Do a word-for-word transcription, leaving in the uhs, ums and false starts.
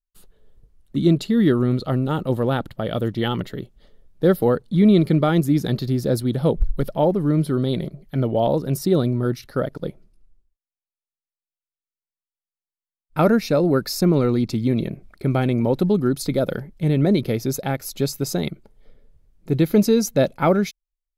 The interior rooms are not overlapped by other geometry. Therefore, Union combines these entities as we'd hope, with all the rooms remaining, and the walls and ceiling merged correctly. Outer Shell works similarly to Union, combining multiple groups together, and in many cases acts just the same. The difference is that Outer